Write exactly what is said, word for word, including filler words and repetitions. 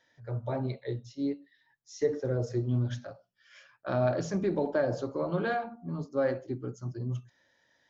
компаний ай ти-сектора Соединенных Штатов. эс энд пи болтается около нуля, минус два и три процента, немножко